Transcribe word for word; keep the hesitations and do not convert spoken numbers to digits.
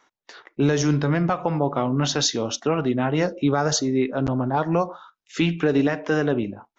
L'Ajuntament va convocar una sessió extraordinària i va decidir anomenar-lo fill predilecte de la vila.